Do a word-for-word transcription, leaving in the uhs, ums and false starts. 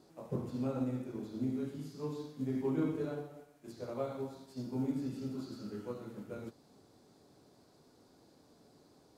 aproximadamente doce mil registros, y de coleóptera de escarabajos, cinco mil seiscientos sesenta y cuatro ejemplares.